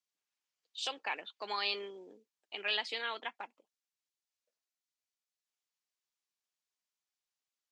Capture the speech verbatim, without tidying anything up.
son caros, como en, en relación a otras partes.